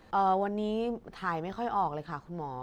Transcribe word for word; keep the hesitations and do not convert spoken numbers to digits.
เอ่อวันนี้ถ่ายไม่ค่อยออกเลยค่ะคุณหมอ